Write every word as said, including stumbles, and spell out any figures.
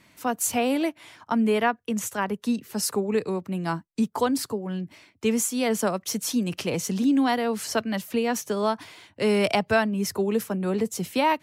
for at tale om netop en strategi for skoleåbninger i grundskolen. Det vil sige altså op til tiende klasse. Lige nu er det jo sådan, at flere steder øh, er børnene i skole fra nul til fjerde